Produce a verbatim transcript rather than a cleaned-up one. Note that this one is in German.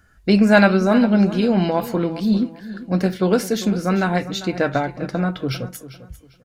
Wegen seiner besonderen Geomorphologie und der floristischen Besonderheiten steht der Berg unter Naturschutz.